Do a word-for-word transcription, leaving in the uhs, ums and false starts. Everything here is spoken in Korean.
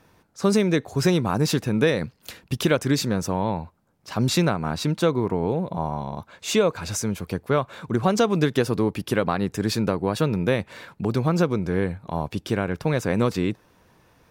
선생님들 고생이 많으실 텐데 비키라 들으시면서 잠시나마 심적으로 어, 쉬어 가셨으면 좋겠고요. 우리 환자분들께서도 비키라 많이 들으신다고 하셨는데 모든 환자분들 어, 비키라를 통해서 에너지